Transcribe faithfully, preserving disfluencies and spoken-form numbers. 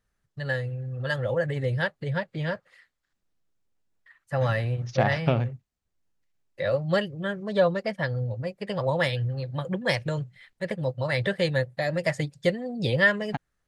nên là mỗi lần rủ là đi liền hết, đi hết đi hết. Xong rồi tôi Trời thấy ơi. kiểu mới nó mới vô mấy cái thằng mấy cái tiết mục mở màn đúng mệt luôn. Mấy tiết mục mở màn trước khi mà ca- mấy ca sĩ chính diễn á, mấy